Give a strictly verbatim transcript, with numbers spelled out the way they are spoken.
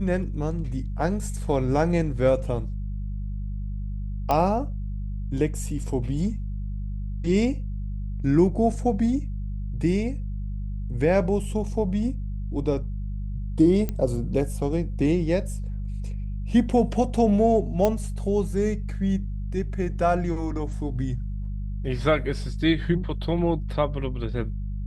nennt man die Angst vor langen Wörtern? A. Lexiphobie, B. Logophobie, D. Verbosophobie oder D, also let's, sorry, D jetzt, Hippopotomonstrossequidipedaliolophobie. Ich sag, es ist D. Hypotomotabrobresen.